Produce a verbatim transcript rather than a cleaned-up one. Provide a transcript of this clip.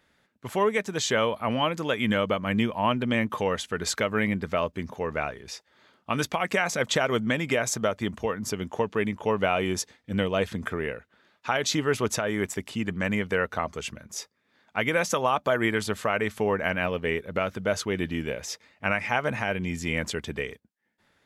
Before we get to the show, I wanted to let you know about my new on-demand course for discovering and developing core values. On this podcast, I've chatted with many guests about the importance of incorporating core values in their life and career. High achievers will tell you it's the key to many of their accomplishments. I get asked a lot by readers of Friday Forward and Elevate about the best way to do this, and I haven't had an easy answer to date.